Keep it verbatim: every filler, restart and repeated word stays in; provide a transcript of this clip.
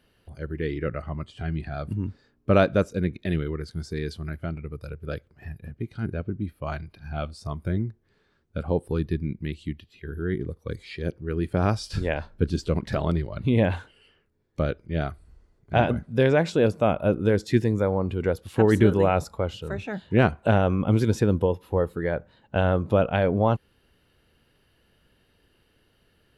every day. You don't know how much time you have. Mm-hmm. But I, that's, and anyway, what I was going to say is when I found out about that, I'd be like, man, it'd be kind of, that would be fun to have something that hopefully didn't make you deteriorate. You look like shit really fast. Yeah. But just don't tell anyone. Yeah. But yeah. Anyway. Uh, there's actually a thought. Uh, there's two things I wanted to address before Absolutely. we do the last question. For sure. Yeah. Um, I'm just going to say them both before I forget. Um, but I want